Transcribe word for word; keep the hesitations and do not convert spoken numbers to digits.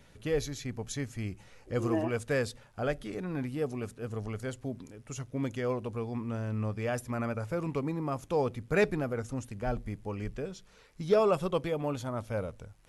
Και εσείς οι υποψήφοι ευρωβουλευτές, ναι, αλλά και οι ενεργοί ευρωβουλευτές που τους ακούμε και όλο το προηγούμενο διάστημα να μεταφέρουν το μήνυμα αυτό ότι πρέπει να βρεθούν στην κάλπη οι πολίτες για όλα αυτά τα οποία μόλις αναφέρατε.